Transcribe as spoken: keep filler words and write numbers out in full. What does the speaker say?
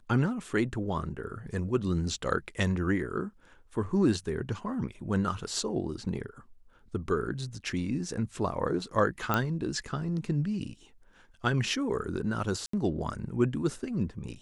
I'm not afraid to wander in woodlands dark and drear, for who is there to harm me when not a soul is near? The birds, the trees, and flowers are kind as kind can be. I'm sure that not a single one would do a thing to me.